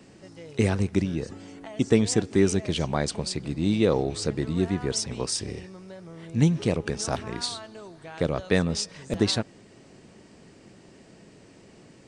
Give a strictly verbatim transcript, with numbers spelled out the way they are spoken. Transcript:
é alegria, e tenho certeza que jamais conseguiria ou saberia viver sem você. Nem quero pensar nisso. Quero apenas é deixar